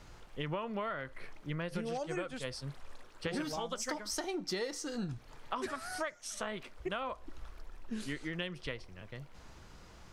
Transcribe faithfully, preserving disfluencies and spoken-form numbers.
It won't work. You may as well just give up, just... Jason. Jason, pull the trigger. Stop saying Jason. Oh, for frick's sake. No. Your, your name's Jason, okay?